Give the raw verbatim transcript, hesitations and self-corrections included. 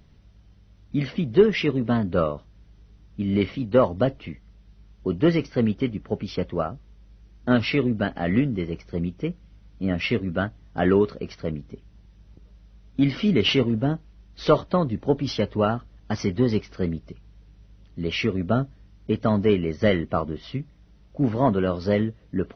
Il fit deux chérubins d'or. Il les fit d'or battu, aux deux extrémités du propitiatoire, un chérubin à l'une des extrémités et un chérubin à l'autre extrémité. Il fit les chérubins sortant du propitiatoire à ses deux extrémités. Les chérubins étendaient les ailes par-dessus, couvrant de leurs ailes le